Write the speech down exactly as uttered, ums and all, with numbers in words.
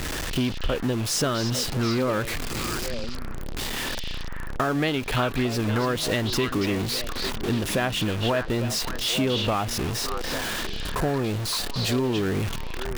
Heat Putnam Suns, New York, are many copies of Norse antiquities in the fashion of weapons, shield bosses, coins, jewelry,